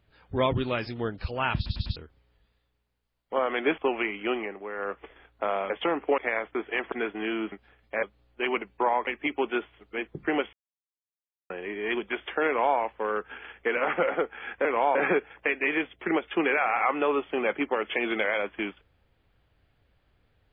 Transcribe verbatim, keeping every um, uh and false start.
we're all realizing we're in collapse, sir. Well, I mean, this Soviet Union where uh, at a certain point has this infinite news, and they would broad people just they pretty much they would just turn it off or you know turn it off. they, they just pretty much tune it out. I'm noticing that people are changing their attitudes.